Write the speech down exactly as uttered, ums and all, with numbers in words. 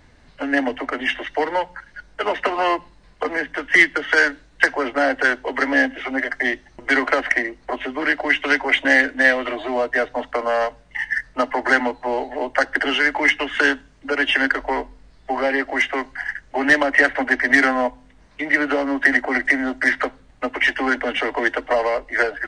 Нема тука ништо спорно. Едноставно администрациите се, секој знаете, обременети со некакви бирократски процедури кои што секогаш не не одразуваат јасноста на на проблемот во, во такви држави кои што се, да речеме како Бугарија, кои што го немаат јасно дефинирано индивидуалниот или колективниот пристап на почитувањето на човековите права и граѓански